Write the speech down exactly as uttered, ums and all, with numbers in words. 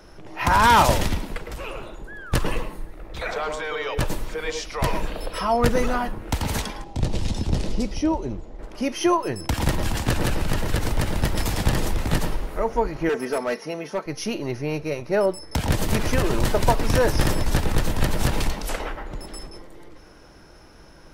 How? Time's nearly up. Finish strong. How are they not? Keep shooting. Keep shooting. I don't fucking care if he's on my team. He's fucking cheating if he ain't getting killed. Keep shooting. What the fuck is this?